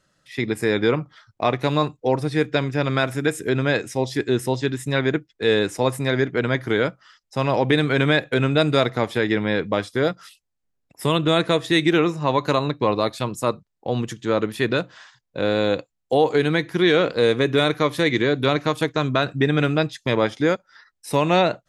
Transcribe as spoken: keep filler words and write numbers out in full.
Şu şekilde seyrediyorum. Arkamdan orta şeritten bir tane Mercedes önüme sol şe- e, sol şeride sinyal verip e, sola sinyal verip önüme kırıyor. Sonra o benim önüme önümden döner kavşağa girmeye başlıyor. Sonra döner kavşaya giriyoruz. Hava karanlık bu arada. Akşam saat on buçuk civarı bir şeydi. Ee, o önüme kırıyor e, ve döner kavşağa giriyor. Döner kavşaktan ben benim önümden çıkmaya başlıyor. Sonra